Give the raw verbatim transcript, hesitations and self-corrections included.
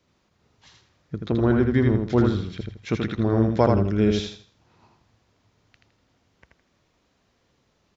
Это мой любимый пользователь. Что ты к моему парню лезешь?